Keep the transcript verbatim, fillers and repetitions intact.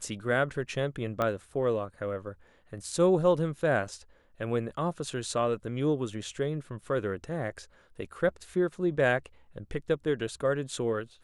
He grabbed her champion by the forelock, however, and so held him fast, and when the officers saw that the mule was restrained from further attacks, they crept fearfully back and picked up their discarded swords.